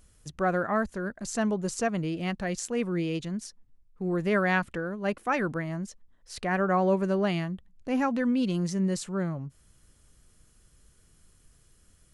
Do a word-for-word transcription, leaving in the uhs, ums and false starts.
His brother Arthur assembled the seventy anti-slavery agents, who were thereafter, like firebrands, scattered all over the land. They held their meetings in this room.